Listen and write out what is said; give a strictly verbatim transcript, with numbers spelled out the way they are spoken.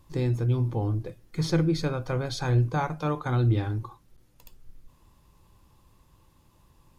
senza di un ponte che servisse ad attraversare il Tartaro-Canal Bianco.